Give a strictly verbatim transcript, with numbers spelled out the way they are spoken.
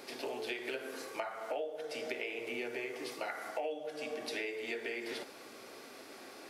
te ontwikkelen, maar ook type één diabetes, maar ook type twee diabetes.